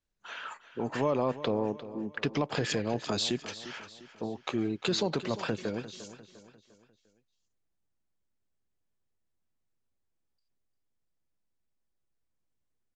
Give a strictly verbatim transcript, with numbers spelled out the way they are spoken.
Donc voilà, ton- ton- tes plats préférés en principe. Donc, euh, quels sont tes plats préférés?